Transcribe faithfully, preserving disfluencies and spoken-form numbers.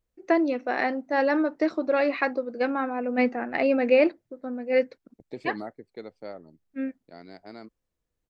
تانية. فأنت لما بتاخد رأي حد وبتجمع معلومات عن أي مجال، خصوصا مجال اتفق التكنولوجيا. معاك في كده فعلا. مم. يعني انا